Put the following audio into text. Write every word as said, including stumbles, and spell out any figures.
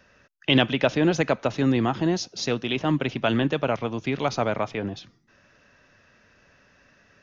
En aplicaciones de captación de imágenes se utilizan principalmente para reducir las aberraciones.